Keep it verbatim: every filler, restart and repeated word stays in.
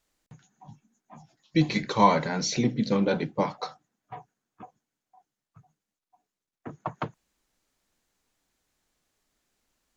Pick a card and slip it under the pack.